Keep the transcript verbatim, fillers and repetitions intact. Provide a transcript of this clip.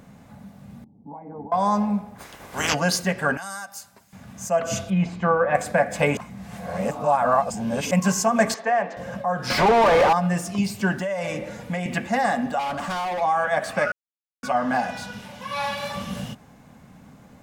Right or wrong, realistic or not, such Easter expectations. And to some extent, our joy on this Easter day may depend on how our expectations are met.